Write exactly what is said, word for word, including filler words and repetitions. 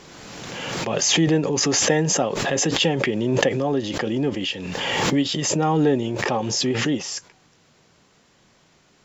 But Sweden also stands out as a champion in technological innovation, which is now learning comes with risk.